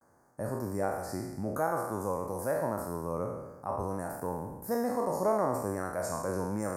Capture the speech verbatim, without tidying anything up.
έχω τη διάθεση, μου κάνω αυτό το δώρο, το δέχομαι αυτό το δώρο από τον εαυτό μου. Δεν έχω το χρόνο όμως, παιδιά, να κάτσω να παίζω μία